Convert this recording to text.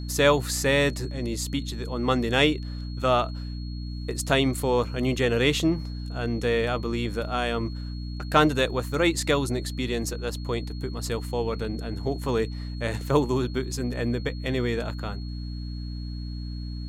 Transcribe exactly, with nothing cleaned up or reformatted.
himself said in his speech on Monday night that it's time for a new generation, and uh, I believe that I am a candidate with the right skills and experience at this point to put myself forward and, and hopefully uh, fill those boots in, in the any way that I can.